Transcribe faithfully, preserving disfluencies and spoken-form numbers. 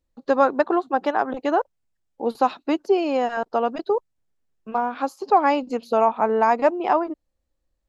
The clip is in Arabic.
كنت با- باكله في مكان قبل كده، وصاحبتي طلبته، ما حسيته عادي بصراحة. اللي عجبني قوي